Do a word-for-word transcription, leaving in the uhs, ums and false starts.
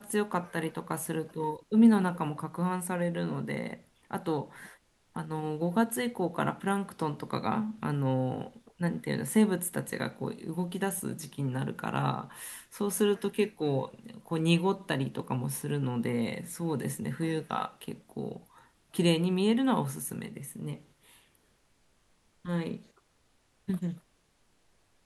強かったりとかすると、海の中も攪拌されるので、あと、あの、ごがつ以降からプランクトンとかが、あの、なんていうの、生物たちがこう動き出す時期になるから、そうすると結構、こう濁ったりとかもするので、そうですね、冬が結構綺麗に見えるのはおすすめですね。はい。